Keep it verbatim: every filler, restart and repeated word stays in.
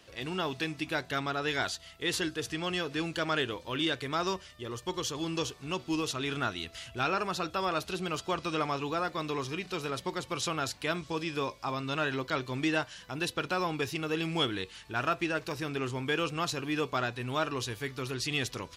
en una auténtica cámara de gas. Es el testimonio de un camarero. Olía quemado y a los pocos segundos no pudo salir nadie. La alarma saltaba a las tres menos cuarto de la madrugada cuando los gritos de las pocas personas que han podido abandonar el local con vida han despertado a un vecino del inmueble. La rápida actuación de los bomberos no ha servido para atenuar los efectos del siniestro.